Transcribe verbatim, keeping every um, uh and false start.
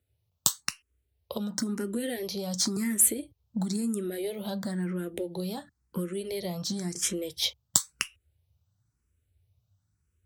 Omutumba gw'erangi ya kinyaatsi guri enyima y'oruhagara rwa bogoya orwine erangi ya kinekye.